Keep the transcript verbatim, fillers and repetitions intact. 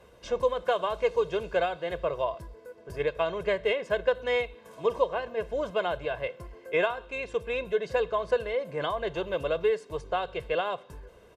हुकूमत का वाक़े को जुर्म करार देने पर गौर। वज़ीर कानून कहते हैं इस हरकत ने मुल्क को गैर महफूज बना दिया है। इराक की सुप्रीम जुडिशल काउंसिल ने घिनौने जुर्म में मुलव्विस गुस्ताख के खिलाफ